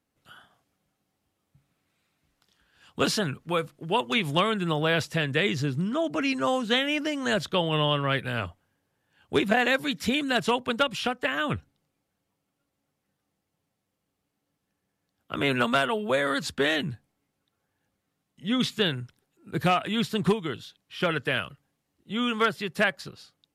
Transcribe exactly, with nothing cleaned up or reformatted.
Listen, with what we've learned in the last ten days is nobody knows anything that's going on right now. We've had every team that's opened up shut down. I mean, no matter where it's been. Houston, the Houston Cougars shut it down. University of Texas